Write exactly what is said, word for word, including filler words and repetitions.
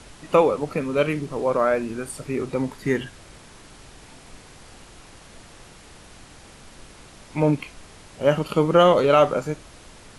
يطور، ممكن المدرب يطوره عادي، لسه في قدامه كتير. ممكن هياخد خبرة يلعب أساسي